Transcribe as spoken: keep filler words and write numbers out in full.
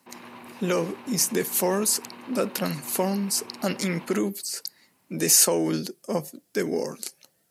Love is the force that transforms and improves the soul of the world.